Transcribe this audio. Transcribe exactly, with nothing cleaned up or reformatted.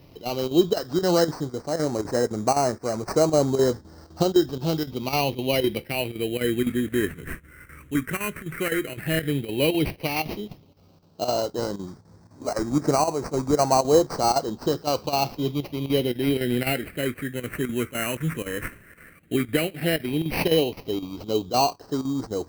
I mean, we've got generations of families that have been buying from us. Some of them live hundreds and hundreds of miles away because of the way we do business. We concentrate on having the lowest prices, uh, and you can obviously get on my website and check our prices against any other dealer in the United States. You're going to see we're thousands less. We don't have any sales fees, no dock fees, no